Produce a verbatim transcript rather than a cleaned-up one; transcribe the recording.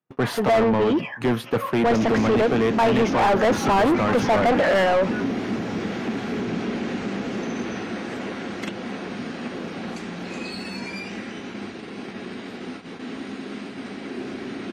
Superstar mode gives the freedom to manipulate by his eldest son, the second Earl.